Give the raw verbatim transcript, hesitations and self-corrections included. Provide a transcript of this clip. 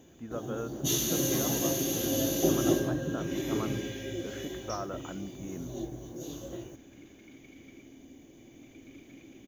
dieser Welt passieren was? Kann man das verändern? Kann man Schicksale angehen?